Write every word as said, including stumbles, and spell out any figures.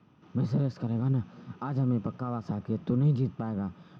Mrs करेगा ना, आज हमें पक्का आशा कि तू नहीं जीत पाएगा।